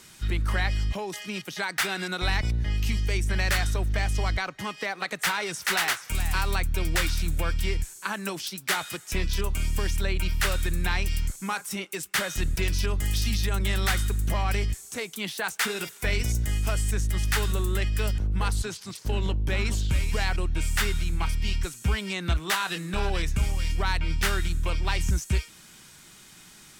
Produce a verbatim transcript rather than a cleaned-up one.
Been crack, hoes fiend for shotgun in the lack. Cute face and that ass so fast, so I gotta pump that like a tire's flat. I like the way she work it, I know she got potential. First lady for the night, my tent is presidential. She's young and likes to party, taking shots to the face. Her system's full of liquor, my system's full of bass. Rattle the city, my speakers bringing a lot of noise. Riding dirty but licensed to